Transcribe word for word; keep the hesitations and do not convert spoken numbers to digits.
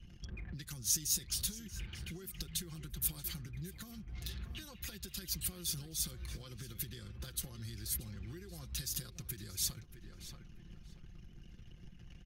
Nikon Z six two with the two hundred to five hundred Nikon, and I played to take some photos and also quite a bit of video. That's why I'm here this morning. I really want to test out the video. So, video, so.